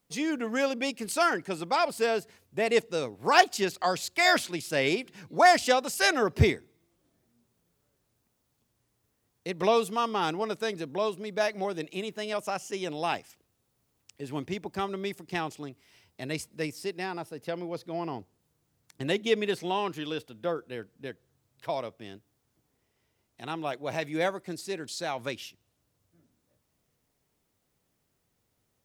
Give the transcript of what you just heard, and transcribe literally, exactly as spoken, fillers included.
you to really be concerned, because the Bible says that if the righteous are scarcely saved, where shall the sinner appear? It blows my mind. One of the things that blows me back more than anything else I see in life is when people come to me for counseling and they, they sit down and I say, tell me what's going on. And they give me this laundry list of dirt they're, they're caught up in. And I'm like, well, have you ever considered salvation?